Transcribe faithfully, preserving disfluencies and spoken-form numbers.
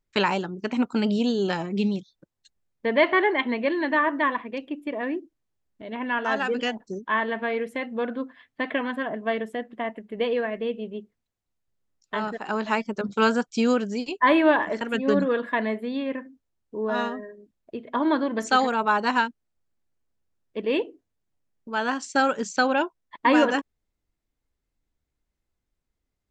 في العالم. بجد احنا كنا جيل جميل. ده ده فعلا احنا جيلنا ده عدى على حاجات كتير قوي، يعني احنا على اه لا عدينا بجد. على فيروسات برضو. فاكرة مثلا الفيروسات بتاعت ابتدائي واعدادي دي؟ اه عارفة؟ اول حاجه كانت انفلونزا الطيور دي، ايوه، كانت خربت الطيور الدنيا. والخنازير و اه إيه- هما دول بس اللي كانوا. ثوره بعدها، الايه؟ وبعدها الثوره الثوره ايوه، وبعدها